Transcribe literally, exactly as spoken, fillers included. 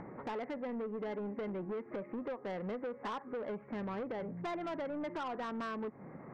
سلف زندگی داریم، زندگی سفید و قرمز و سبز و اجتماعی داریم، ولی ما داریم مثل آدم معمول